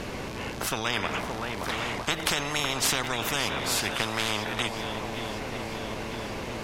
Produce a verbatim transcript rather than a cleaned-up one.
Thelema. It can mean several things. It can mean...